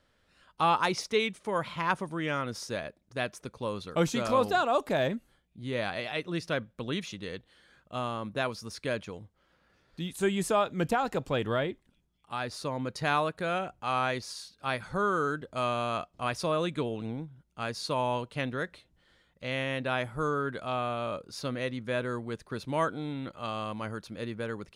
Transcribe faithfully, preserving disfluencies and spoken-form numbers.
Uh, I stayed for half of Rihanna's set. That's the closer. Oh, she so, closed out? Okay. Yeah, I, at least I believe she did. Um, that was the schedule. Do you, so you saw Metallica played, right? I saw Metallica. I, I heard, uh, I saw Ellie Goulding. I saw Kendrick. And I heard uh, some Eddie Vedder with Chris Martin. Um, I heard some Eddie Vedder with